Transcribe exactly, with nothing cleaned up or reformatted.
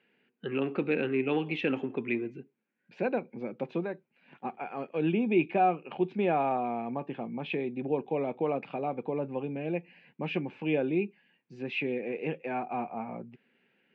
אני לא מקבל, אני לא מרגיש שאנחנו מקבלים את זה. בסדר, אתה צודק. לי בעיקר, חוץ מה, אמרתי לך, מה שדיברו על כל, כל ההתחלה וכל הדברים האלה, מה שמפריע לי, זה